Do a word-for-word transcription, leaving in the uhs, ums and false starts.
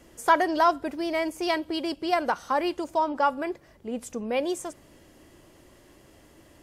Sudden love between N C and P D P and the hurry to form government leads to many